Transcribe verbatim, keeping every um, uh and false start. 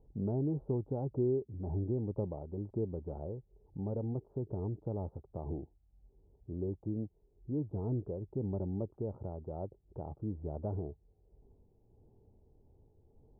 میں نے سوچا کہ مہنگے متبادل کے بجائے مرمت سے کام چلا سکتا ہوں، لیکن یہ جان کر کہ مرمت کے اخراجات کافی زیادہ ہیں